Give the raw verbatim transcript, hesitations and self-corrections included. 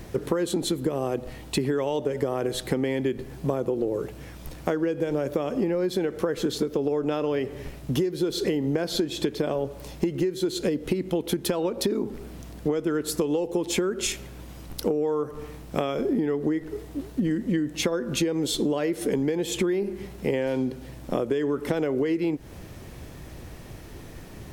the presence of God to hear all that God has commanded by the Lord. I read that and I thought, you know, isn't it precious that the Lord not only gives us a message to tell, he gives us a people to tell it to, whether it's the local church or, uh, you know, we you, you chart Jim's life and ministry, and uh, they were kind of waiting